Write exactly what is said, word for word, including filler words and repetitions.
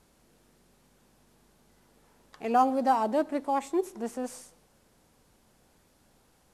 Along with the other precautions, this is